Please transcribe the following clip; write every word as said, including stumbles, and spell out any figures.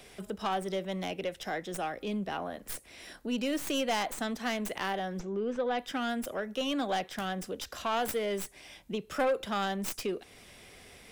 the positive and negative charges are in balance. We do see that sometimes atoms lose electrons or gain electrons, which causes the protons to